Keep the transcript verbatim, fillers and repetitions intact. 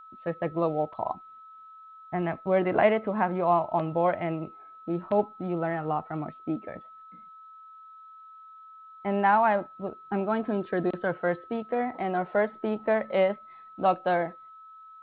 So it's a global call. And we're delighted to have you all on board, and we hope you learn a lot from our speakers. And now I I'm going to introduce our first speaker, and our first speaker is Doctor